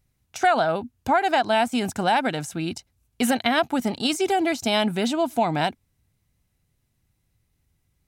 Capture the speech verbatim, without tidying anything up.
Trello, part of Atlassian's Collaborative Suite, is an app with an easy-to-understand visual format